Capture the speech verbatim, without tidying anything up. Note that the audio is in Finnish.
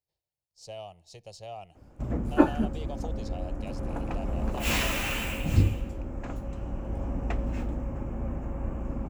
Se on, sitä se on. Näillä aina viikon futisaiheet käsitellään.